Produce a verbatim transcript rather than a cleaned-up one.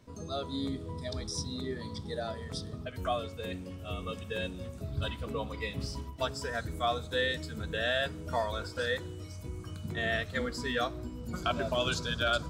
I love you. Can't wait to see you and get out here soon. Happy Father's Day. Uh, love you, Dad. Glad you come to all my games. I'd like to say Happy Father's Day to my dad, Carl Estee, and can't wait to see y'all. Happy Father's Day, Dad.